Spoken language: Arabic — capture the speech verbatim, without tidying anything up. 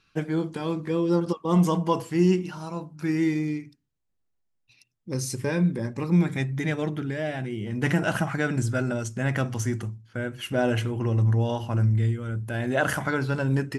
عارف ايه وبتاع الجو ده، بتبقى بقى نظبط فيه يا ربي. بس فاهم يعني، برغم ما كانت الدنيا برضو اللي هي يعني يعني ده كان ارخم حاجه بالنسبه لنا، بس الدنيا كانت بسيطه فاهم، مش بقى لا شغل ولا مروح ولا مجاي ولا بتاع يعني، دي ارخم حاجه بالنسبه لنا النت